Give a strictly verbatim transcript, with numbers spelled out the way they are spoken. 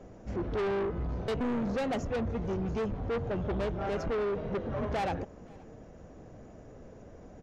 photos, nous un aspect un peu dénudé peut compromettre peut-être beaucoup plus tard.